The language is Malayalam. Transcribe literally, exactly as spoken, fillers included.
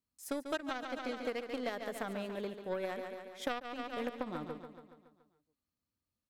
സൂപ്പർ മാർക്കറ്റിൽ തിരക്കില്ലാത്ത സമയങ്ങളിൽ പോയാൽ ഷോപ്പിംഗ് എളുപ്പമാകും.